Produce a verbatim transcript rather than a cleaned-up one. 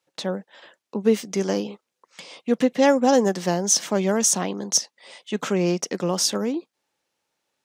with delay. You prepare well in advance for your assignment. You create a glossary,